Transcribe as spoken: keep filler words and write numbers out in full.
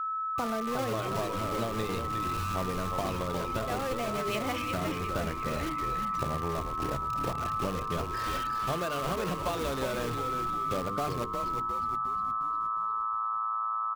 palloilijoita. No niin, Havinan palloilijoita. Joo, yleinen virhe. Tää on tärkeä. Sama kuin Lahti ja Vahe. No niin, joo. Havinan palloilijoiden tuota kasvot.